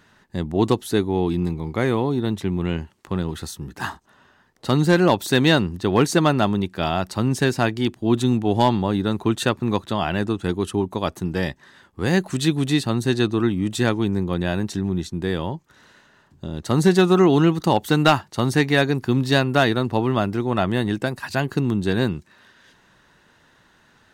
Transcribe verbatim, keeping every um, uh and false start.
못 없애고 있는 건가요? 이런 질문을 보내오셨습니다. 전세를 없애면 이제 월세만 남으니까 전세 사기, 보증보험 뭐 이런 골치 아픈 걱정 안 해도 되고 좋을 것 같은데 왜 굳이 굳이 전세 제도를 유지하고 있는 거냐는 질문이신데요. 어, 전세 제도를 오늘부터 없앤다, 전세 계약은 금지한다 이런 법을 만들고 나면 일단 가장 큰 문제는